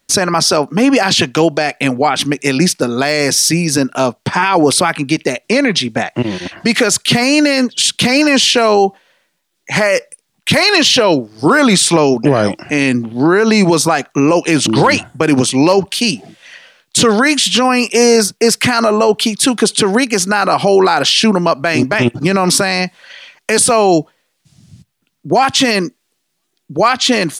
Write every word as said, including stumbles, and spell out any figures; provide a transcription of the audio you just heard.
saying to myself, maybe I should go back and watch at least the last season of Power so I can get that energy back. Mm. Because Kanan, Kanan's show had Kanan's show really slowed down right. and really was like low. It was great, mm. but it was low key. Tariq's joint is is kind of low key too, because Tariq is not a whole lot of shoot 'em up, bang bang. You know what I'm saying? And so watching watching